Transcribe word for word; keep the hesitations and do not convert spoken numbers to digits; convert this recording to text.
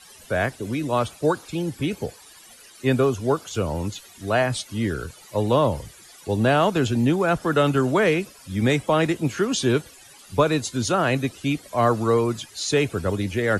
fact that we lost fourteen people in those work zones last year alone. Well, now there's a new effort underway. You may find it intrusive, but it's designed to keep our roads safer. W J R